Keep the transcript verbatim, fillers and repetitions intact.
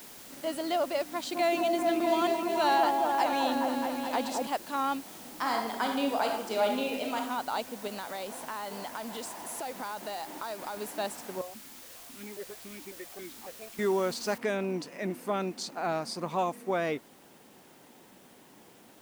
There's a little bit of pressure going in as number one, but I mean, I just kept calm and I knew what I could do. I knew in my heart that I could win that race, and I'm just so proud that I, I was first to the wall. I know it was exciting because I think you were second in front, uh, sort of halfway.